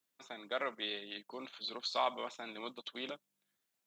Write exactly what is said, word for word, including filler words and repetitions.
مثلا جرب ي- يكون في ظروف صعبة مثلا لمدة طويلة،